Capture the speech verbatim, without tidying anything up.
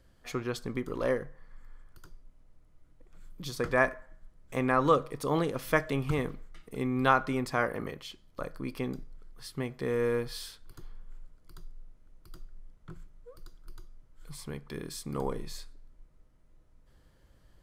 actual Justin Bieber layer. Just like that. And now look, it's only affecting him and not the entire image. Like we can, let's make this, let's make this noise.